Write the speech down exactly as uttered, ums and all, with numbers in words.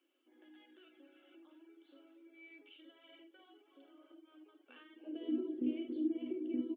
Omzum yükler dolu ama ben de vazgeçmek yok.